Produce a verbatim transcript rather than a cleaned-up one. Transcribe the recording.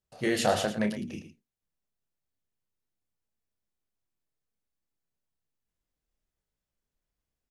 के शासक ने की थी।